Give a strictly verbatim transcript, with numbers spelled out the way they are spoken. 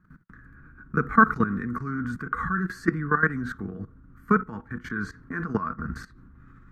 The parkland includes the Cardiff City Riding School, football pitches, and allotments.